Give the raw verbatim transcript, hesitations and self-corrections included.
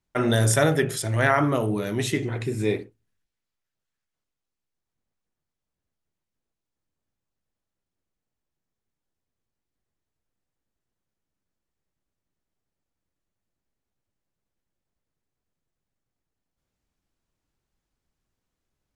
عن سنتك في ثانوية عامة ومشيت معاك ازاي؟